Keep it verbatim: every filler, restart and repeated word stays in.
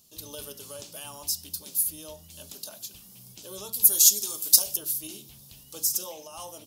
delivered the right balance between feel and protection. They were looking for a shoe that would protect their feet, but still allow them